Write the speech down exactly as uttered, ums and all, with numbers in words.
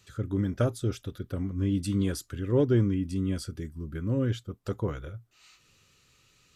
их аргументацию, что ты там наедине с природой, наедине с этой глубиной, что-то такое, да?